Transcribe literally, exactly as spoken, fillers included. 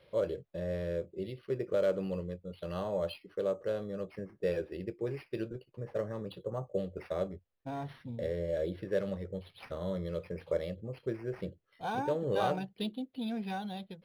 Olha, eh, ele foi declarado um monumento nacional, acho que foi lá para mil novecentos e dez, e depois desse período que começaram realmente a tomar conta, sabe? Ah, sim. É, aí fizeram uma reconstrução em mil novecentos e quarenta, umas coisas assim. Ah, Então tá, lá mas tem tempinho já, né? Que